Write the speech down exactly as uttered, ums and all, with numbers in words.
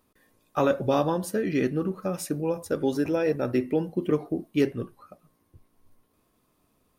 Ale obávám se, že jednoduchá simulace vozidla je na diplomku trochu jednoduchá.